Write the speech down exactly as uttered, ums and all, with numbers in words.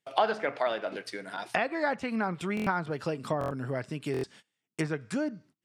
I'll just get a parlay the under two and a half. Edgar got taken on three times by Clayton Carpenter, who I think is is a good